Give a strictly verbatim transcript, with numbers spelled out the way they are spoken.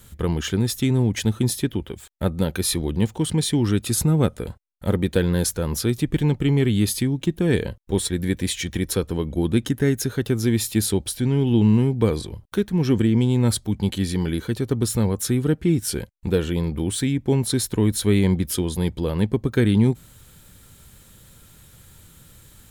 промышленности и научных институтов. Однако сегодня в космосе уже тесновато. Орбитальная станция теперь, например, есть и у Китая. После две тысячи тридцатого года китайцы хотят завести собственную лунную базу. К этому же времени на спутнике Земли хотят обосноваться европейцы. Даже индусы и японцы строят свои амбициозные планы по покорению